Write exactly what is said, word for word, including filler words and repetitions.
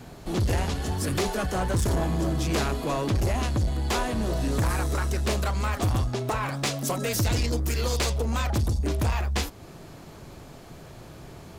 puder, sendo tratadas como um dia qualquer. Ai meu Deus. Cara, pra que tão dramático? uh-huh. Para, só deixa aí no piloto automático. E cara,